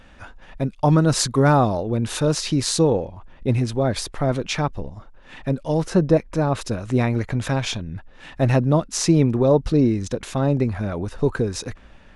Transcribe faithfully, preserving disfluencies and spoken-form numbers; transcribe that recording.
an ominous growl when first he saw, in his wife's private chapel, an altar decked after the Anglican fashion, and had not seemed well pleased at finding her with hookers